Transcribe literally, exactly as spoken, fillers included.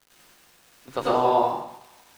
The law